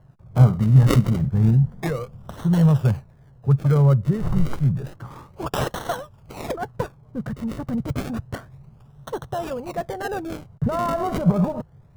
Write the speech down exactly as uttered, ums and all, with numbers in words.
あ、ビア的にね。いや、すみません。こちらは ジェイシーシー ですか。お客さん、しまった。うかつに外に出てしまった。客対応苦手なのに。なあ、なんでバコン。